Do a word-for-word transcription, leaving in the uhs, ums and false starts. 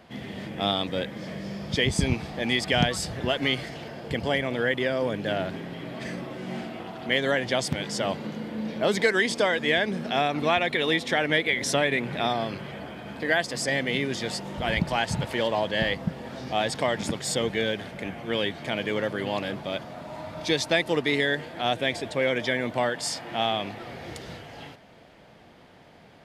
Um, but Jason and these guys let me complain on the radio and uh, made the right adjustment. So that was a good restart at the end. Uh, I'm glad I could at least try to make it exciting. Um, congrats to Sammy. He was just, I think, class in the field all day. Uh, his car just looks so good. Can really kind of do whatever he wanted. But just thankful to be here. Uh, thanks to Toyota Genuine Parts. Um,